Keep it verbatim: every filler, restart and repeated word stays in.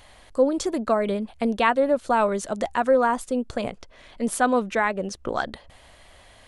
Go into the garden and gather the flowers of the everlasting plant and some of dragon's blood.